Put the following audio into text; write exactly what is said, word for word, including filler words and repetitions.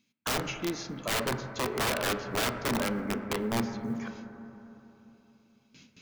Anschließend arbeitete er als Wärter in einem Gefängnis in Kassel.